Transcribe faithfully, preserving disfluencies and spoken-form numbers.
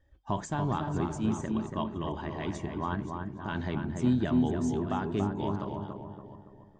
學生話佢知石圍角路係喺荃灣，但係唔知有冇小巴經過度。